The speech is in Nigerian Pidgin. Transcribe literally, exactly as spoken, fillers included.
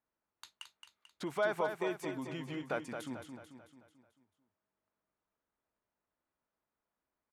To five of eighty will give you thirty-two.